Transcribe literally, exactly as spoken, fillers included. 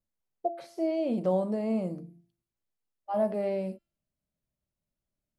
혹시 너는 만약에